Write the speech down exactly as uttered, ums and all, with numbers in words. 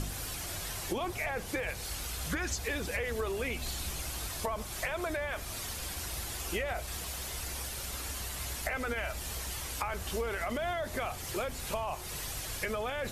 Look at this. This is a release from Eminem. Yes, Eminem on Twitter. America, let's talk. In the last